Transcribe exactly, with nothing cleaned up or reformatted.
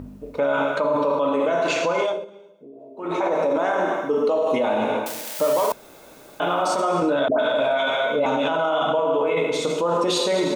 كمتطلبات شويه وكل حاجه تمام بالضبط يعني. فبرضه انا مثلا يعني انا برضه ايه السوفت وير تيستنج